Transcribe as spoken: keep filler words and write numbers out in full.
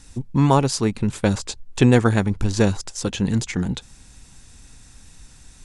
modestly confessed to never having possessed such an instrument.